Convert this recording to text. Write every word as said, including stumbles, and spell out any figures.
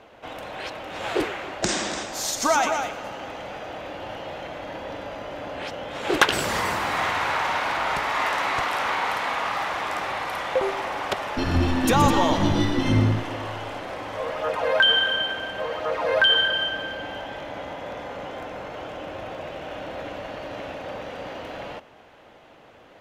Strike! Double!